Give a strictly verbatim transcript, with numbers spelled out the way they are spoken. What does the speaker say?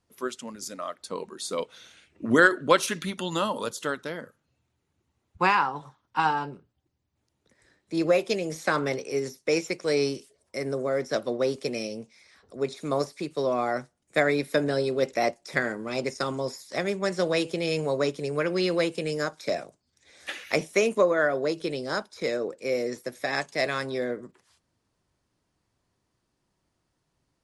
The first one is in October. So where, what should people know? Let's start there. Well, um, the Awakening Summit is basically, in the words of awakening, which most people are very familiar with that term, right? It's almost everyone's awakening, awakening. What are we awakening up to? I think what we're awakening up to is the fact that on your